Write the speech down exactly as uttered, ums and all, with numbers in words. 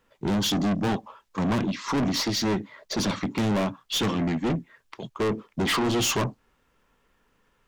Et on se dit, bon, vraiment, il faut laisser ces, ces Africains-là se relever pour que les choses soient.